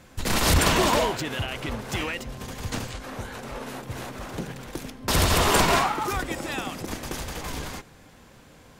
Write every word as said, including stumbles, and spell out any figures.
I told you that I can do it! Target down!